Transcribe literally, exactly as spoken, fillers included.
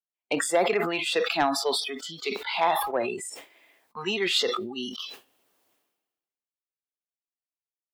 Executive Leadership Council Strategic Pathways Leadership Week